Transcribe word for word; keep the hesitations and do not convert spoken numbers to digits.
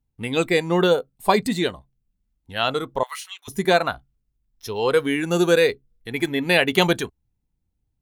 നിങ്ങൾക്ക് എന്നോട് ഫൈറ്റ് ചെയ്യണോ? ഞാനൊരു പ്രൊഫഷണൽ ഗുസ്തിക്കാരനാ! ചോര വീഴുന്നതുവരെ എനിക്ക് നിന്നെ അടിക്കാൻ പറ്റും.